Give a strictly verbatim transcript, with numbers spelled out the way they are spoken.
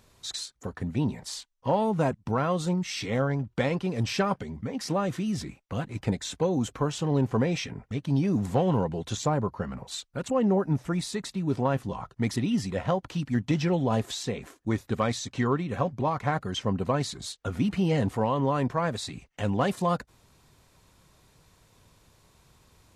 For convenience. All that browsing, sharing, banking, and shopping makes life easy, but it can expose personal information, making you vulnerable to cybercriminals. That's why Norton three sixty with LifeLock makes it easy to help keep your digital life safe, with device security to help block hackers from devices, a V P N for online privacy, and LifeLock